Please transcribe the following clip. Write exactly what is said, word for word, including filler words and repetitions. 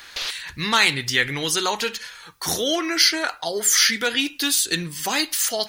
Meine Diagnose lautet chronische Aufschieberitis in weit fortgeschrittenem